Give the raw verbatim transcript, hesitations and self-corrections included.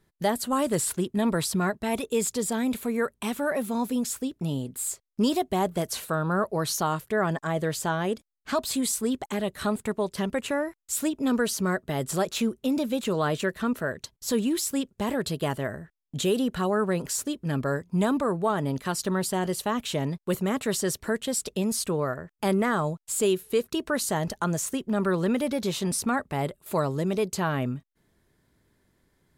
That's why the Sleep Number Smart Bed is designed for your ever-evolving sleep needs. Need a bed that's firmer or softer on either side? Helps you sleep at a comfortable temperature? Sleep Number Smart Beds let you individualize your comfort, so you sleep better together. J D Power ranks Sleep Number number one in customer satisfaction with mattresses purchased in-store. And now, save fifty percent on the Sleep Number Limited Edition Smart Bed for a limited time.